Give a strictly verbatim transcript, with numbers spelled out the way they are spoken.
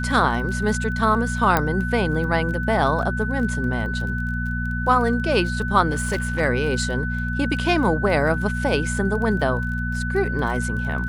times Mister Thomas Harmon vainly rang the bell of the Remsen mansion. While engaged upon the sixth variation, he became aware of a face in the window, scrutinizing him.